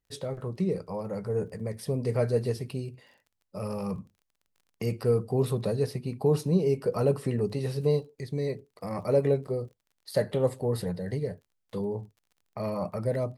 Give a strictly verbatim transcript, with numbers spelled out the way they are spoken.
Start होती है। और अगर मैक्सिमम देखा जाए, जैसे कि अ, एक कोर्स होता है, जैसे कि कोर्स नहीं, एक अलग फील्ड होती है जिसमें इसमें अलग अलग सेक्टर ऑफ कोर्स रहता है, ठीक है। तो अ, अगर आप